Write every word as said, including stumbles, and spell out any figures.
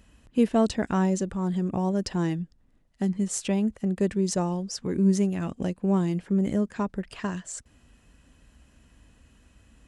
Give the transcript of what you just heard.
He felt her eyes upon him all the time, and his strength and good resolves were oozing out like wine from an ill-coppered cask.